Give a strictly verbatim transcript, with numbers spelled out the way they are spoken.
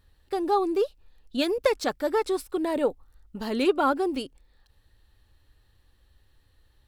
కంగా ఉంది! ఎంత చక్కగా చూస్కున్నారో! భలే బాగుంది!